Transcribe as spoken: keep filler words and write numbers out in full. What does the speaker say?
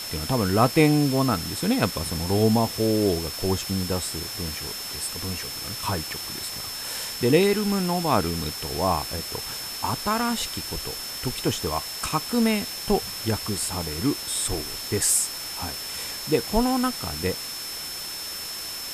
っていうのは多分ラテン語なんですよね。やっぱそのローマ法王が公式に出す文章ですか、文章というかね、開局ですから。で、レールムノバルムとは、えっと、新しきこと、時としては革命と訳されるそうです。はい。で、この中で、